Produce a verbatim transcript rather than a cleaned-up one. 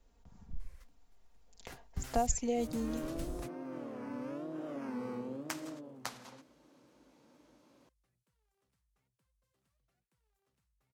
Стас Леонини.